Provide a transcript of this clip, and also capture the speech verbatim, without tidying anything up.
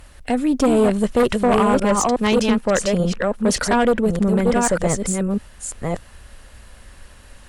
Every day of the fateful August nineteen fourteen was crowded with momentous events.